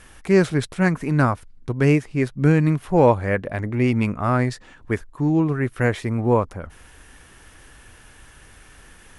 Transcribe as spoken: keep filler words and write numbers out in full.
scarcely strength enough to bathe his burning forehead and gleaming eyes with cool, refreshing water.